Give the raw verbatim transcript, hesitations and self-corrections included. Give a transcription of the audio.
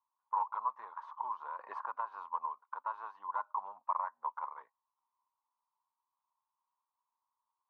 Però el que no té excusa és que t'hagis venut, que t'hagis lliurat com un parrac del carrer.